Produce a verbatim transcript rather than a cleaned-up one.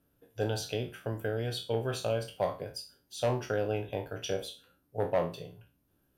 then escaped from various oversized pockets, some trailing handkerchiefs or bunting.